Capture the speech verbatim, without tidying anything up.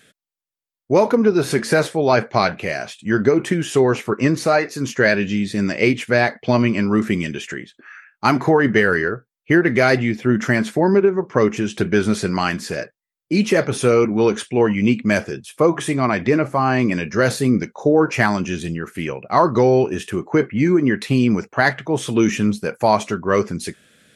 Welcome to the Successful Life Podcast, your go-to source for insights and strategies in the H V A C, plumbing, and roofing industries. I'm Corey Barrier, here to guide you through transformative approaches to business and mindset. Each episode will explore unique methods, focusing on identifying and addressing the core challenges in your field. Our goal is to equip you and your team with practical solutions that foster growth and success.